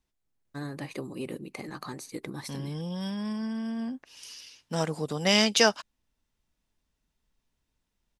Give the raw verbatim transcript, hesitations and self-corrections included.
学んだ人もいるみたいな感じで言ってましうたね。ーん。なるほどね。じゃあ、